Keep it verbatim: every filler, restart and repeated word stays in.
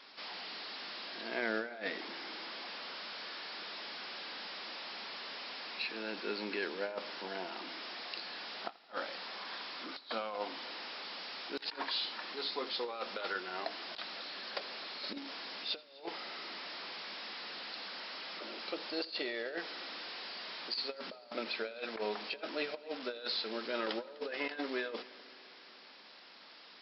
Alright. Make sure that doesn't get wrapped around. Alright. So this looks this looks a lot better now. So I'm gonna put this here. This is our bobbin thread. We'll gently hold this and we're gonna roll the hand wheel